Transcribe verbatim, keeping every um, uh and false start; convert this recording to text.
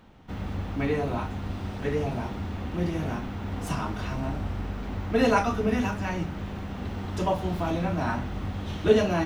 ไม่ได้รักไม่ได้รักไม่ได้รักสามครั้งแล้วไม่ได้รักก็คือไม่ได้รักไงจะมาฟูมไฟเลยนักหนาแล้วยังไง